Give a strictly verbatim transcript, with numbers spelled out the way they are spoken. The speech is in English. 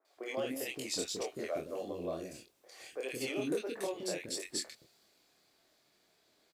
we might think he's just talking about normal life. But if you look at the context, it's